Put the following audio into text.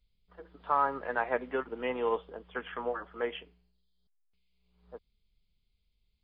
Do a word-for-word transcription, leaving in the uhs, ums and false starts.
It took some time, and I had to go to the manuals and search for more information.